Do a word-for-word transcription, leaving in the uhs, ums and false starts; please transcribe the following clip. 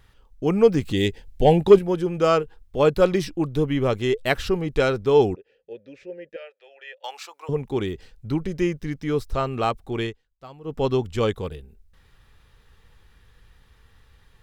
অন্যদিকে পঙ্কজ মজুমদার পঁয়তাল্লিশ ঊর্ধ্ব বিভাগে একশো মিটার দৌড় ও দুশো মিটার দৌড়ে অংশগ্রহণ করে দুটিতেই তৃতীয় স্থান লাভ করে তাম্রপদক জয় করেন